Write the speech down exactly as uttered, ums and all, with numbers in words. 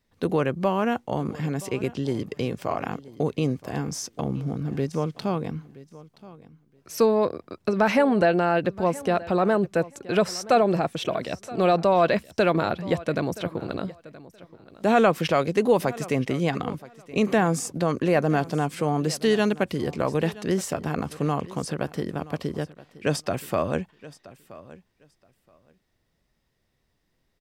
Då går det bara om hennes eget liv är i fara och inte ens om hon har blivit våldtagen. Så vad händer när det polska parlamentet röstar om det här förslaget några dagar efter de här jättedemonstrationerna? Det här lagförslaget det går faktiskt inte igenom. Inte ens de ledamöterna från det styrande partiet Lag och rättvisa, det här nationalkonservativa partiet, röstar för.